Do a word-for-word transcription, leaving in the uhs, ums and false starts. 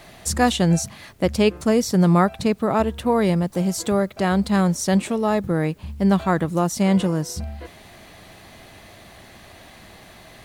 Discussions that take place in the Mark Taper Auditorium at the historic downtown Central Library in the heart of Los Angeles.